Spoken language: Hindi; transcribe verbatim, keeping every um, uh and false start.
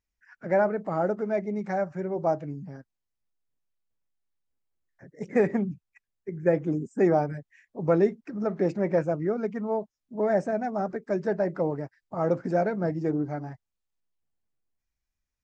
अगर आपने पहाड़ों पे मैगी नहीं खाया फिर वो बात नहीं है यार। एग्जैक्टली exactly, सही बात है। वो भले ही मतलब टेस्ट में कैसा भी हो, लेकिन वो वो ऐसा है ना, वहाँ पे कल्चर टाइप का हो गया, पहाड़ों पे जा रहे हो मैगी जरूर खाना है।